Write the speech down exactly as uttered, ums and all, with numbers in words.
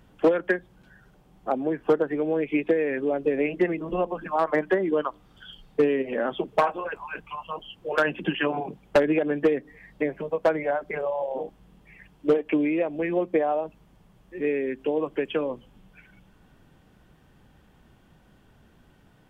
fuertes, a muy fuertes, así como dijiste, durante veinte minutos aproximadamente, y bueno, eh, a su paso dejó destrozos una institución prácticamente en su totalidad quedó destruida, muy golpeada, eh, todos los techos